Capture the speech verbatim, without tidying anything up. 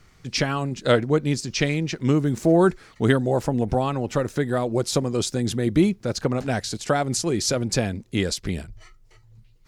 to challenge, uh, what needs to change moving forward. We'll hear more from LeBron, and we'll try to figure out what some of those things may be. That's coming up next. It's Travis Lee, seven ten E S P N.